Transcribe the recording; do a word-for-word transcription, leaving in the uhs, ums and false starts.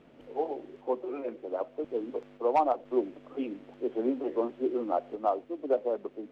o hotărâre înțeleaptă, că roman actum, fiind președinte Consiliului Național, nu putea să aibă